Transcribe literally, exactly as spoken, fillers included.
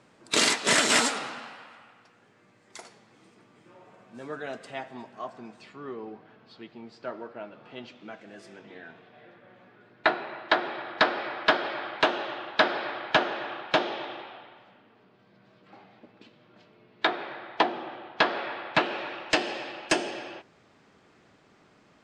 And then we're going to tap them up and through so we can start working on the pinch mechanism in here.